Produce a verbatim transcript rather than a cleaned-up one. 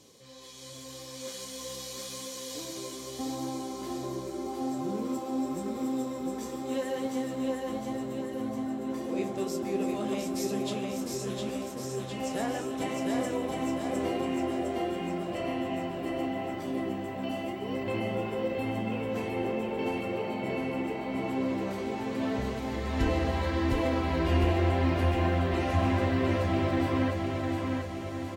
With those beautiful hands, tell them, tell them.